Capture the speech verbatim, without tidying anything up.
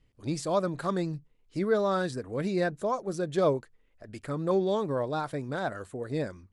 When he saw them coming, he realized that what he had thought was a joke had become no longer a laughing matter for him.